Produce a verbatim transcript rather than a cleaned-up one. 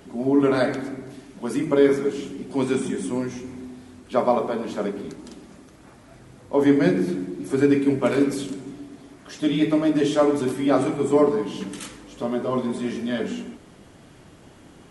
com o LEREC, com as empresas e com as associações, já vale a pena estar aqui. Obviamente, e fazendo aqui um parênteses, gostaria também de deixar o desafio às outras ordens, especialmente à Ordem dos Engenheiros,